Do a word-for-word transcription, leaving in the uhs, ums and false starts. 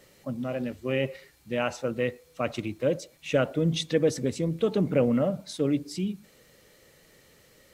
continuare nevoie de astfel de facilități și atunci trebuie să găsim tot împreună soluții